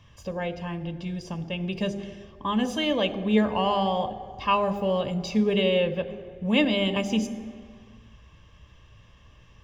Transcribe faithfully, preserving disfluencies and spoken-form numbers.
it's the right time to do something. Because honestly, like, we are all powerful, intuitive women. I see